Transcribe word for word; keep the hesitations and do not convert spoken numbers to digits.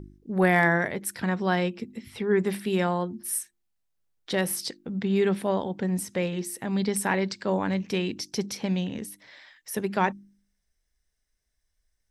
where it's kind of like through the fields, just beautiful open space. And we decided to go on a date to Timmy's. So we got